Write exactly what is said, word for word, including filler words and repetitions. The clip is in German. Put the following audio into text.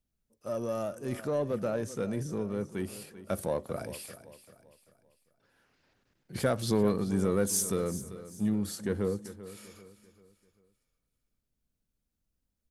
Aber ich glaube, da ist er nicht so wirklich erfolgreich. Ich habe so diese letzte News gehört.